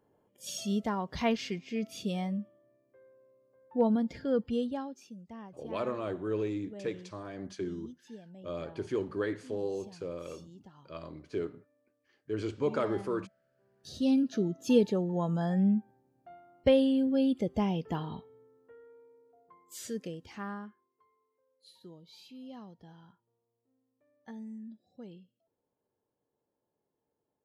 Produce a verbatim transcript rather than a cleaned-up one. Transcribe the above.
祈祷开始之前，我们特别邀请大家 Why don't I really take time to uh, to feel grateful to um, to There's this book I refer to 天主借着我们卑微的代祷，赐给他所需要的恩惠。